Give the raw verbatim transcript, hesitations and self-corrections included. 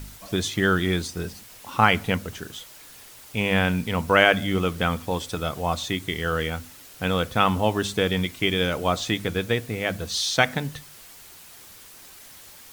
this year is the high temperatures. And, you know, Brad, you live down close to that Waseca area. I know that Tom Hoverstead indicated at Waseca that they, they had the second